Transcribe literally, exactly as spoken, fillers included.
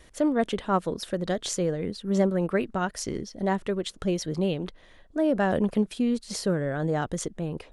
Some wretched hovels for the Dutch sailors, resembling great boxes, and after which the place was named, lay about in confused disorder on the opposite bank.